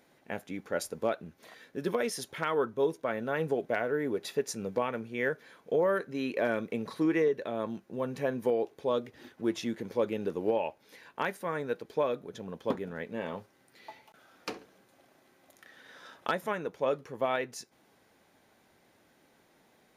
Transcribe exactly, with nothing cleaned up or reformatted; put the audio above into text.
after you press the button. The device is powered both by a nine volt battery, which fits in the bottom here, or the um, included um, one ten volt plug, which you can plug into the wall. I find that the plug, which I'm going to plug in right now, I find the plug provides